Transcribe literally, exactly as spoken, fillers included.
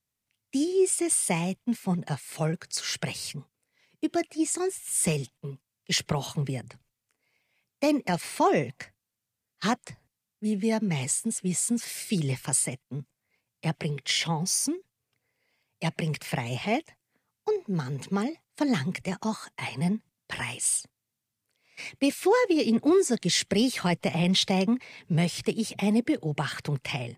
diese Seiten von Erfolg zu sprechen, über die sonst selten gesprochen wird. Denn Erfolg hat, wie wir meistens wissen, viele Facetten. Er bringt Chancen, er bringt Freiheit und manchmal verlangt er auch einen Preis. Bevor wir in unser Gespräch heute einsteigen, möchte ich eine Beobachtung teilen.